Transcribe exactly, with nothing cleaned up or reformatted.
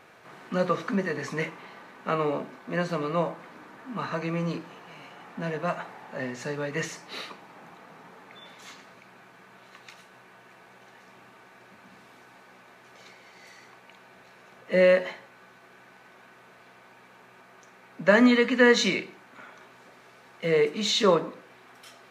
など含めてですね、あの皆様の、まあ、励みになれば、えー、幸いです。えー、第二歴代史、えー、一章